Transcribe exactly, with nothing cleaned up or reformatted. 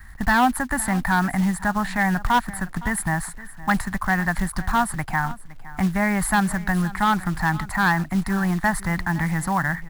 The balance of this income and his double share in the profits of the business went to the credit of his deposit account, and various sums have been withdrawn from time to time and duly invested under his order.